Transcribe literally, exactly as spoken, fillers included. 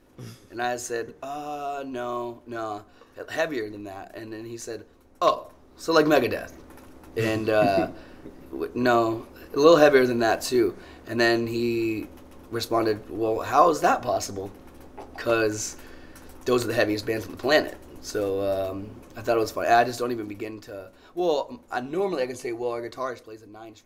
And I said, uh, no, no, heavier than that. And then he said, oh, so like Megadeth. And uh, no, a little heavier than that too. And then he responded, well, how is that possible? Because those are the heaviest bands on the planet. So um, I thought it was funny. I just don't even begin to, well, I, normally I can say, well, our guitarist plays a nine string.